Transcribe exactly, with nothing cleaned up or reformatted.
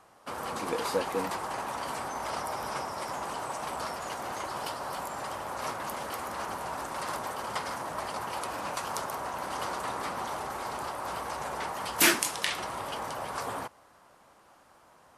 Give it a second.